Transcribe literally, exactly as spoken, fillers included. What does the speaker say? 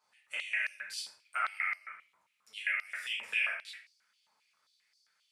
And, um, you know, I think that